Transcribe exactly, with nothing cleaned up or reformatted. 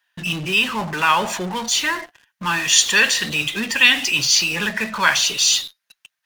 Een yndigo-blau fûgeltsje mei in sturt dy't útrint yn sierlike kwastjes.